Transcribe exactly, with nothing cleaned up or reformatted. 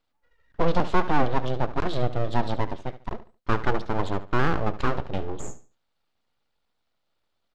Us destaca els llocs de pas ja utilitzats a aquest efecte, tal com estan a la P A o el cal de Creus.